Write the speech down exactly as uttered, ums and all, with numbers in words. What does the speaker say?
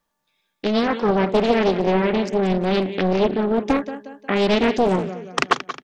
Igeroko bateriarik behar ez duen lehen hodei-robota aireratu da.